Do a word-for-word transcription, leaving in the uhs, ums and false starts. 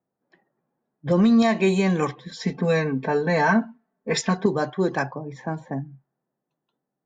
Domina gehien lortu zituen taldea Estatu Batuetakoa izan zen.